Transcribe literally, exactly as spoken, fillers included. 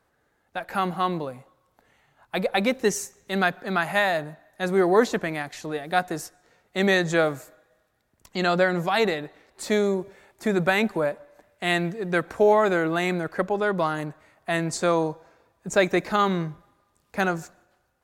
that come humbly. I, I get this in my in my head as we were worshiping, actually. I got this image of, you know, they're invited to, to the banquet, and they're poor, they're lame, they're crippled, they're blind, and so it's like they come kind of